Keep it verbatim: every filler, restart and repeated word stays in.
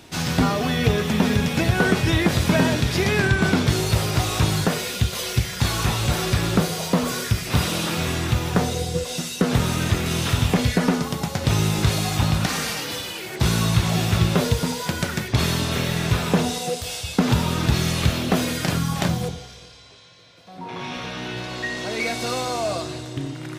ありがとう。